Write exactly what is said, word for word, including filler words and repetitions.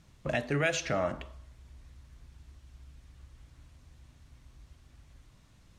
At the restaurant.